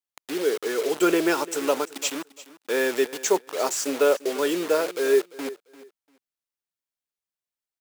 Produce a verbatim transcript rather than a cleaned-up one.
değil mi? E, o dönemi hatırlamak için e, ve birçok aslında olayın da e,